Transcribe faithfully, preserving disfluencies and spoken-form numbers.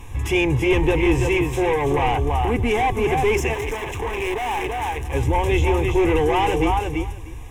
Team B M W Z four a lot. We'd be happy with the basic twenty-eight i, as long as you included a lot of the